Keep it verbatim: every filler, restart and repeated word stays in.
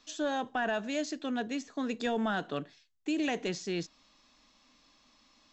παραβίαση των αντίστοιχων δικαιωμάτων. Τι λέτε εσείς?